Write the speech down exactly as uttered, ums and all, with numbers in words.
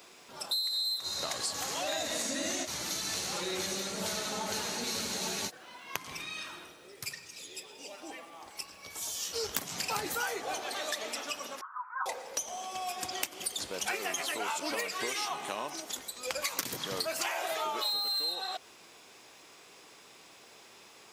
Dogs. Spencer is forced to try and push and can't. So the width of the court.